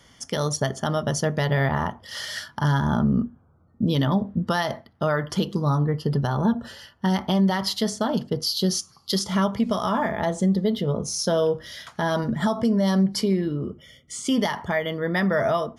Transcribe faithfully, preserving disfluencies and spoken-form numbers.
skills that some of us are better at, um, you know, but, or take longer to develop. Uh, and that's just life. It's just, just how people are as individuals. So um, helping them to see that part and remember, oh,